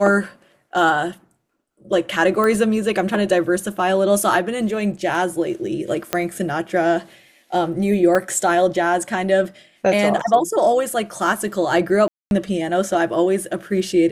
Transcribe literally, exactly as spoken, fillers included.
more uh, like categories of music. I'm trying to diversify a little. So I've been enjoying jazz lately, like Frank Sinatra, um, New York style jazz kind of. That's and I've awesome. also always liked classical. I grew up playing the piano, so I've always appreciated